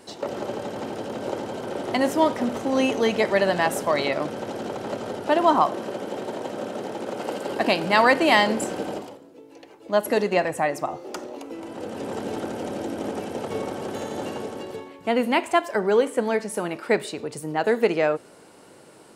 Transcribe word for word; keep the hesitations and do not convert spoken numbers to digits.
And this won't completely get rid of the mess for you, but it will help. Okay, now we're at the end. Let's go to the other side as well. Now these next steps are really similar to sewing a crib sheet, which is another video.